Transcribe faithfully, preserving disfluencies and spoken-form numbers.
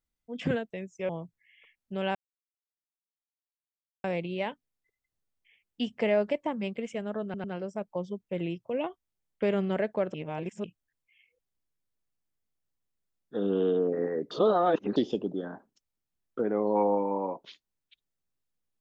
mucho la atención, no la vería. Y creo que también Cristiano Ronaldo sacó su película, pero no recuerdo. Sí. Eh, toda sí sé que tiene, pero